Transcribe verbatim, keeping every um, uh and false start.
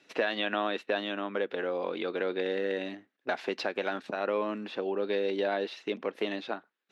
Este año no, este año no, hombre, pero yo creo que la fecha que lanzaron seguro que ya es cien por ciento esa.